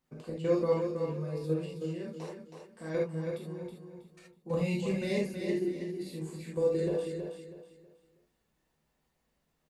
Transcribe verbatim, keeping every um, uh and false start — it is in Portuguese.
época de Europa, mas hoje em dia caiu muito, muito o rendimento dele, se o futebol dele.